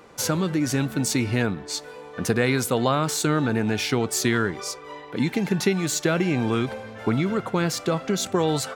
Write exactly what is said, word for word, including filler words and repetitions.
some of these infancy hymns, and today is the last sermon in this short series. But you can continue studying Luke when you request Doctor Sproul's